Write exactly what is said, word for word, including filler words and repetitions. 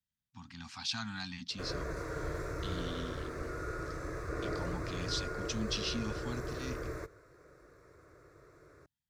porque lo fallaron al hechizo. Y, y como que se escuchó un chillido fuerte